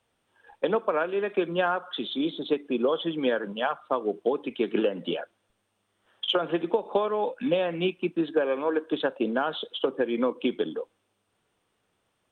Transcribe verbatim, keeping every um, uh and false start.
Ενώ παράλληλα και μια αύξηση στις εκδηλώσεις με αρνιά, φαγοπότη και γλέντια. Στον αθλητικό χώρο, νέα νίκη της γαλανόλευκης Αθηνάς στο θερινό κύπελλο.